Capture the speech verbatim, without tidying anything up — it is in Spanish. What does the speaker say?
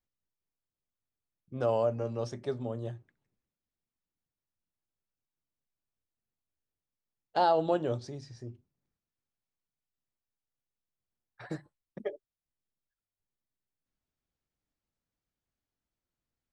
No, no, no sé qué es moña. Ah, un moño, sí, sí, sí.